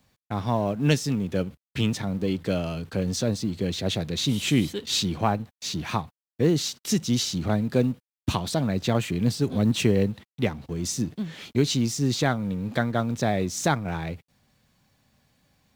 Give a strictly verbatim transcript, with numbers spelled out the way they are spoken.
然后那是你的平常的一个可能算是一个小小的兴趣喜欢喜好，可是自己喜欢跟跑上来教学那是完全两回事、嗯、尤其是像您刚刚在上来